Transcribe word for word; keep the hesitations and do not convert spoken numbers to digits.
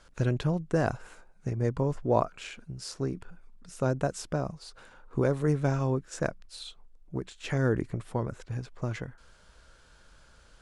that until death they may both watch and sleep beside that spouse who every vow accepts, which charity conformeth to his pleasure.